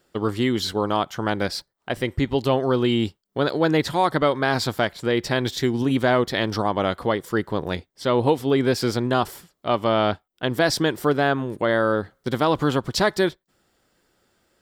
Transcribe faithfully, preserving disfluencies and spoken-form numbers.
the reviews were not tremendous. I think people don't really... When when they talk about Mass Effect, they tend to leave out Andromeda quite frequently. So hopefully this is enough of a investment for them where the developers are protected.